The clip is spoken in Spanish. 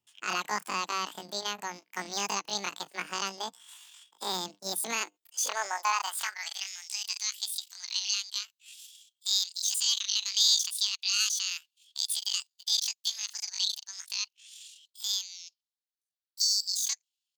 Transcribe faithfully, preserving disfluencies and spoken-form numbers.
a la costa de acá de Argentina con, con mi otra prima, que es más grande, eh, y encima llama un montón la atención porque tiene un montón de tatuajes y es como re blanca, eh, y yo salía a caminar con ella, hacía la playa, etcétera. De hecho tengo una foto por ahí que te puedo mostrar, eh, y, y yo